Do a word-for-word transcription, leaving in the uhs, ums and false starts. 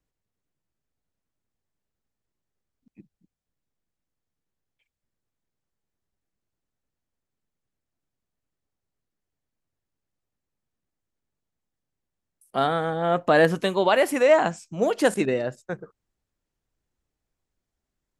Ah, para eso tengo varias ideas, muchas ideas.